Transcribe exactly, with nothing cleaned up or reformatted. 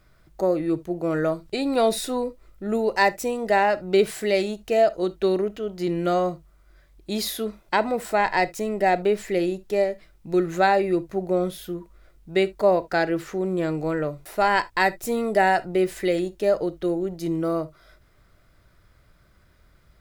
ko yopugon lo. Inyosu lu atinga befle ike autoroute du nord isu. Amufa atinga befle ike boulevard yopugon su beko carrefour Niangon lo. Fa atinga befle ike autoroute du nord